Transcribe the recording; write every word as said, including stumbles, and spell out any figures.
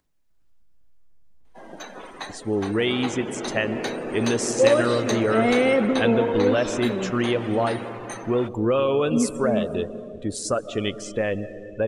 This will raise its tent in the center of the earth, and the blessed tree of life will grow and spread to such an extent that